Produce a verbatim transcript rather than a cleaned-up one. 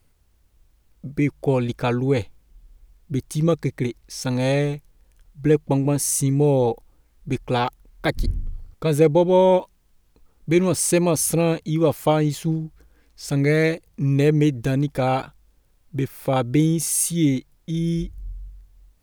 Bekɔ lika luɛ betima kekle sangɛɛ blɛ kpangban simɔɔ bekla kaci. Kanzɛ bɔbɔɔ benua sɛma sran iwafan yisu sangɛɛ nnɛ mɛ́ dan nikaa befa benyɛ sie i